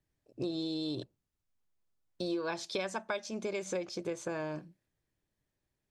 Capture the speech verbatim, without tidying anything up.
E, e eu acho que essa parte interessante dessa,